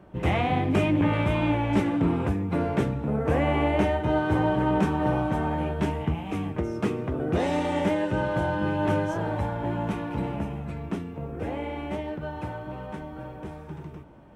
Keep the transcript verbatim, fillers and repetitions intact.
Hand in hand, forever. Take your hands, forever. It's all you can, forever.